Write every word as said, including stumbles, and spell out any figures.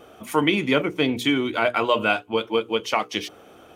For me, the other thing too, I, I love that what what what Chalk just